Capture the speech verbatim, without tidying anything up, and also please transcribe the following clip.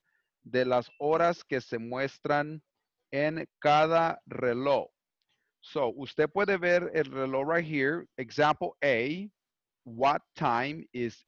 de las horas que se muestran en cada reloj. So, usted puede ver el reloj right here. Example A, what time is